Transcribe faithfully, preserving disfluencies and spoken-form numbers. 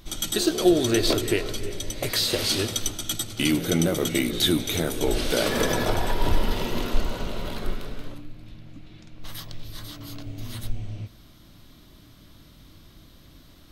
Isn't all this a bit excessive? You can never be too careful, Daniel.